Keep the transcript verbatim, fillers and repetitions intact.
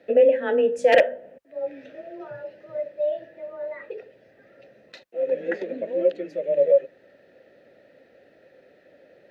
MLA హామీ ఇచ్చారు.